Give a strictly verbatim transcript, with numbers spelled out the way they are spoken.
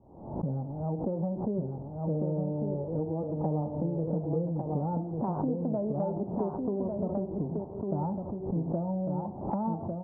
É o que a gente, é, eu gosto de falar assim, deixa bem claro, tá? Isso daí vai de pessoa para pessoa, tá? Então, a